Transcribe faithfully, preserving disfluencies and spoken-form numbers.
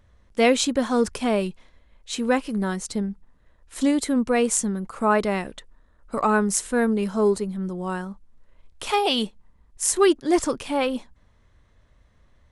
There she beheld Kay. She recognized him, flew to embrace him and cried out, her arms firmly holding him the while. "Kay! Sweet little Kay!"